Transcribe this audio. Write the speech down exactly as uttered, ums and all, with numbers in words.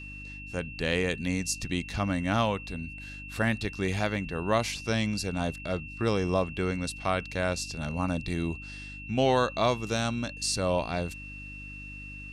the day it needs to be coming out and frantically having to rush things. And I've, I've really loved doing this podcast, and I want to do more of them. So I've